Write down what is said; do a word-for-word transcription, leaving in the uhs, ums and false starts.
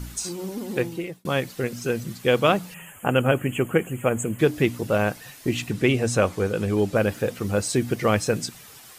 Vicky, if my experience turns to go by, and I'm hoping she'll quickly find some good people there who she can be herself with and who will benefit from her super dry sense